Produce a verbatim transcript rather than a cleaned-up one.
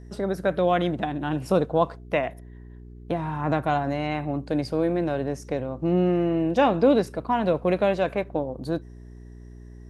私がぶつかって終わりみたいになりそうで怖くって。いやー、だからね、本当にそういう面であれですけど。うーん、じゃあどうですかカナダはこれからじゃあ結構ずっ